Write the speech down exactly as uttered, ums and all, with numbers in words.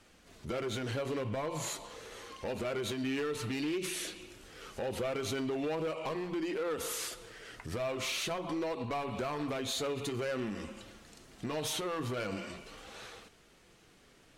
that is in heaven above, or that is in the earth beneath, or that is in the water under the earth, thou shalt not bow down thyself to them, nor serve them.